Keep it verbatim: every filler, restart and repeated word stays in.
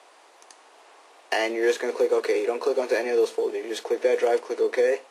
and you're just going to click OK. You don't click onto any of those folders. You just click that drive, click OK,